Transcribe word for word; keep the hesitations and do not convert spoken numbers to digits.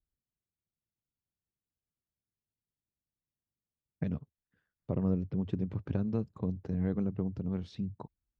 Bueno, para no darte mucho tiempo esperando, continuaré con la pregunta número cinco.